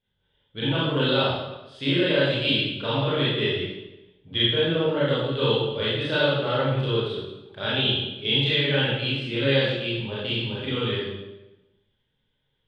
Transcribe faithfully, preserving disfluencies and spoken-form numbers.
విన్నప్పుడల్లా శీలయాజికి కంపరం ఎత్తేది. దిబ్బెంలో ఉన్న డబ్బుతో వైద్యశాల ప్రారంభించవచ్చు, కానీ ఏం చేయడానికి శీలయాజికి మతి మతిలో లేదు.